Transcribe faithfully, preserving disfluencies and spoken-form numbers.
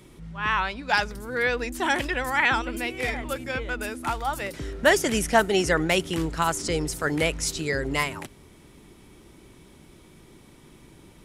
Wow, and you guys really turned it around to make it look good for this. I love it. Most of these companies are making costumes for next year now.